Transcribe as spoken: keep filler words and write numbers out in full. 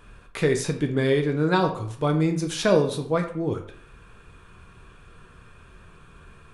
case had been made in an alcove by means of shelves of white wood.